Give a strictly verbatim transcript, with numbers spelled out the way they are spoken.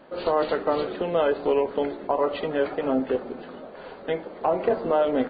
Շարժականությունը այս ոլորտում առաջին հերթին անկեղծություն։ Մենք անկեղծ նայում ենք